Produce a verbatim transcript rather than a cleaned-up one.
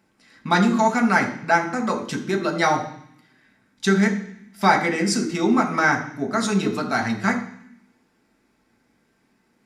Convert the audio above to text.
Mà những khó khăn này đang tác động trực tiếp lẫn nhau. Trước hết, phải kể đến sự thiếu mặn mà của các doanh nghiệp vận tải hành khách.